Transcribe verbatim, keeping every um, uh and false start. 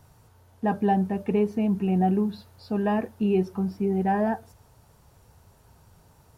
La planta crece en plena luz solar y es considerada